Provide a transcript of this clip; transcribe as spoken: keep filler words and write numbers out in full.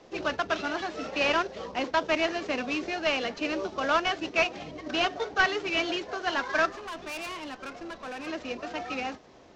cincuenta personas asistieron a esta feria de servicios de La China en tu colonia, así que bien puntuales y bien listos de la próxima feria, en la próxima colonia y las siguientes actividades.